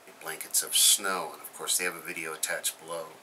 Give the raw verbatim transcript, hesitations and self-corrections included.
blankets of snow, and of course they have a video attached below.